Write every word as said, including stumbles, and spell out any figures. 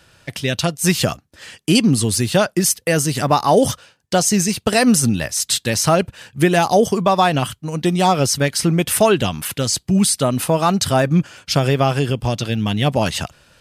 erklärt hat, sicher. Ebenso sicher ist er sich aber auch, dass sie sich bremsen lässt. Deshalb will er auch über Weihnachten und den Jahreswechsel mit Volldampf das Boostern vorantreiben, Charivari-Reporterin Manja Borcher.